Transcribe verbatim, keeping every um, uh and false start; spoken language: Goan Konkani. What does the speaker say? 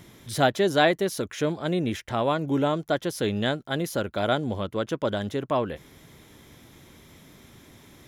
झा चे जायते सक्षम आनी निश्ठावान गुलाम ताच्या सैन्यांत आनी सरकारांत म्हत्वाच्या पदांचेर पावले.